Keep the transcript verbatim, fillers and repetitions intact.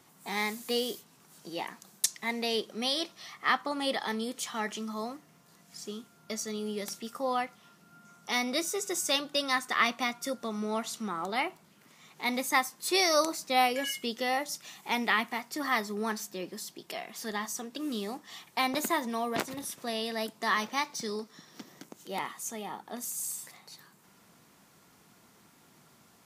and they, yeah, and they made, Apple made a new charging hole. See, it's a new U S B cord, and this is the same thing as the iPad two but more smaller. And this has two stereo speakers, and the iPad two has one stereo speaker, so that's something new. And this has no Retina display like the iPad two. Yeah, so yeah, let's